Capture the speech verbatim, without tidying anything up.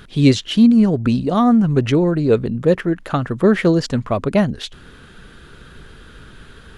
He is genial beyond the majority of inveterate controversialists and propagandists.